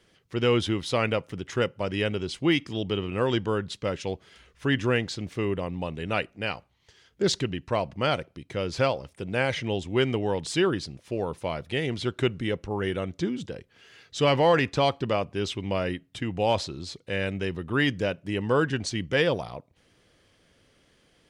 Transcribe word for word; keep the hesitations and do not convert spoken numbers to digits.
for those who have signed up for the trip by the end of this week. A little bit of an early bird special, free drinks and food on Monday night. Now, this could be problematic because, hell, if the Nationals win the World Series in four or five games, there could be a parade on Tuesday. So I've already talked about this with my two bosses, and they've agreed that the emergency bailout